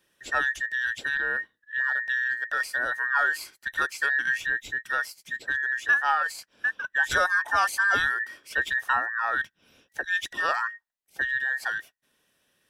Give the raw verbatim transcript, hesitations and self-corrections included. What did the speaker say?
Trying to irritate her. You want to be the best in every race. To catch them in the shit, she tests to take them to safe house. You travel across the land, searching far and wide. For each pair, for you to safe.